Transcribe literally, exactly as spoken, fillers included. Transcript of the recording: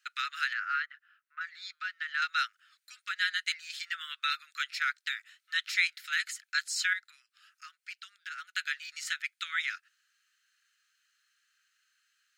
Napamahalaan maliban na lamang kung pananatilihin ng mga bagong contractor na Tradeflex at Serco ang pitong daang tagalinis sa Victoria.